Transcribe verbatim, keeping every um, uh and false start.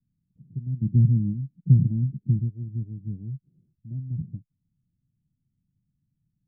Chemin de Gareillon, quarante, zéro zéro zéro Mont-de-Marsan